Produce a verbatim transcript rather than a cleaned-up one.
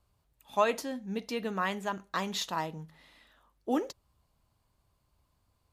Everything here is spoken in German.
heute mit dir gemeinsam einsteigen. Und